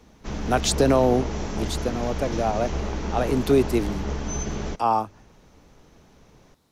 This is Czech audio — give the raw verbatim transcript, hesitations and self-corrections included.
načtenou, vyčtenou a tak dále, ale intuitivní. A